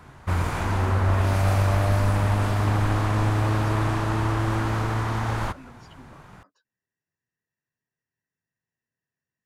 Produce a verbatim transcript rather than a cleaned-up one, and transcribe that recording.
anderes zu machen hat.